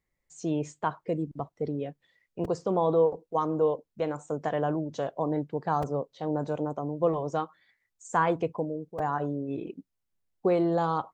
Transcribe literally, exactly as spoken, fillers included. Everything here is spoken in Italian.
si stack di batterie. In questo modo, quando viene a saltare la luce o nel tuo caso c'è una giornata nuvolosa, sai che comunque hai quella